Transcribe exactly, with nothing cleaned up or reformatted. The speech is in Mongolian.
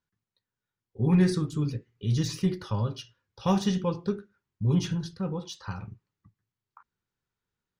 Үүнээс үзвэл ижилслийг тоолж, тоочиж болдог мөн чанартай болж таарна.